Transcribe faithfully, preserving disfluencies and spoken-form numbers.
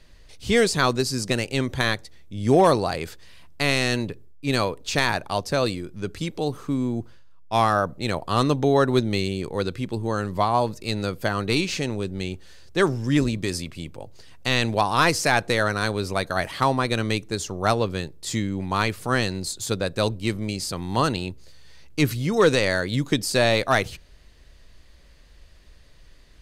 Here's how this is going to impact your life. And, you know, Chad, I'll tell you, the people who are, you know, on the board with me, or the people who are involved in the foundation with me, they're really busy people. And while I sat there and I was like, all right, how am I going to make this relevant to my friends so that they'll give me some money? If you were there, you could say, all right,